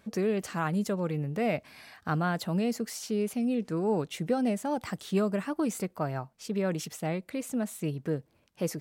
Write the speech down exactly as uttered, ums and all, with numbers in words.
늘 잘 안 잊어버리는데 아마 정혜숙 씨 생일도 주변에서 다 기억을 하고 있을 거예요. 십이월 이십사일 크리스마스 이브 혜숙